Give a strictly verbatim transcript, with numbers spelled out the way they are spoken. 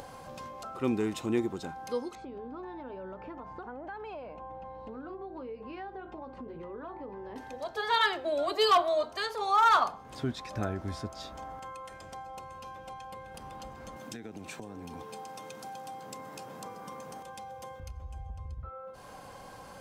그럼 내일 저녁에 보자. 너 혹시 윤성현이랑 연락해봤어? 강담이 얼른 보고 얘기해야 될 것 같은데 연락이 없네. 너 같은 사람이 뭐 어디가 뭐 어때서 와? 솔직히 다 알고 있었지. 내가 너 좋아하는 거.